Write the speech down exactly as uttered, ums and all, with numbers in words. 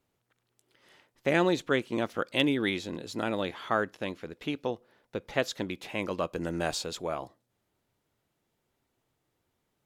Families breaking up for any reason is not only a hard thing for the people, but pets can be tangled up in the mess as well.